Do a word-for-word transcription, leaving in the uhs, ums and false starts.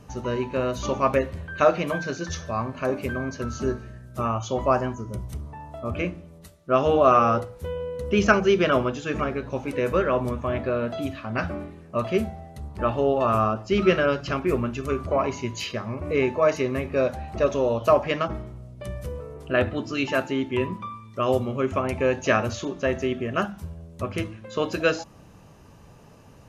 子的一个sofa bed， 它又可以弄成是床，它又可以弄成是啊、呃、sofa 这样子的 ，OK。然后啊、呃，地上这一边呢，我们就是会放一个 coffee table， 然后我们会放一个地毯啊 ，OK。然后啊、呃，这一边呢，墙壁我们就会挂一些墙，诶，挂一些那个叫做照片呢，来布置一下这一边。然后我们会放一个假的树在这一边啦 ，OK。说、so、这个。